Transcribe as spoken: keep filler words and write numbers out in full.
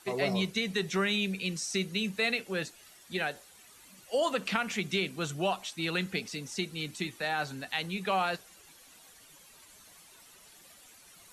Oh, wow. And you did the Dream in Sydney. Then it was, you know, all the country did was watch the Olympics in Sydney in two thousand, and you guys